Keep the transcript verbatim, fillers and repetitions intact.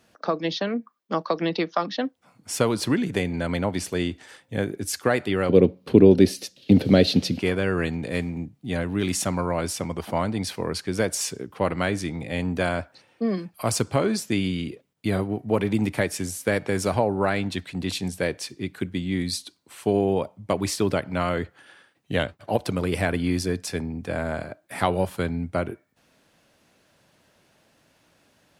cognition or cognitive function. So it's really then, I mean, obviously, you know, it's great that you're able to put all this information together and, and you know, really summarise some of the findings for us, because that's quite amazing. And uh, mm. I suppose the, you know, what it indicates is that there's a whole range of conditions that it could be used for, but we still don't know, you know, optimally how to use it and uh, how often, but... It,